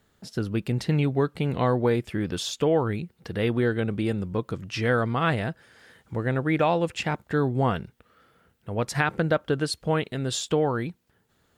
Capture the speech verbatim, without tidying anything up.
As we continue working our way through the story, today we are going to be in the book of Jeremiah, and we're going to read all of chapter one. Now, what's happened up to this point in the story